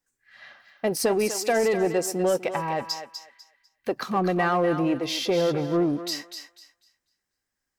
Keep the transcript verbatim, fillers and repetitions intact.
And so we started with this look at the commonality, the shared root